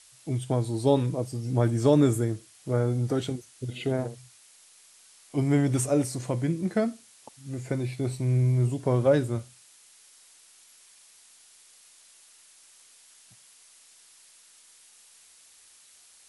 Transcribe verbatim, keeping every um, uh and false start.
uns mal so Sonnen, also mal die Sonne sehen, weil in Deutschland ist es schwer. Und wenn wir das alles so verbinden können, fände ich das eine super Reise.